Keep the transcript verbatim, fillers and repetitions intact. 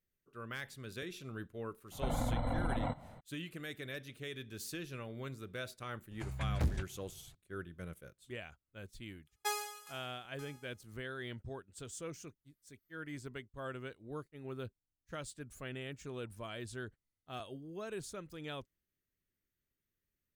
or a maximization report for Social Security so you can make an educated decision on when's the best time for you to file for your Social Security benefits. Yeah, that's huge. Uh, I think that's very important. So Social Security is a big part of it, working with a trusted financial advisor. Uh, what is something else